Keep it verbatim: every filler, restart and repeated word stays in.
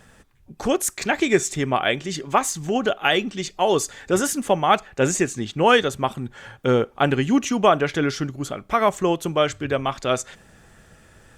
Kurz knackiges Thema eigentlich. Was wurde eigentlich aus? Das ist ein Format, das ist jetzt nicht neu, das machen äh, andere YouTuber. An der Stelle schöne Grüße an Paraflow zum Beispiel, der macht das.